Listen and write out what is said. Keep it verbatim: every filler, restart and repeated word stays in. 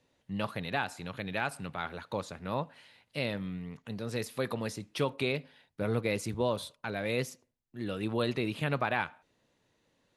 no generás. Si no generás, no pagas las cosas, ¿no? Eh, entonces fue como ese choque, pero es lo que decís vos. A la vez lo di vuelta y dije, ah, no, pará.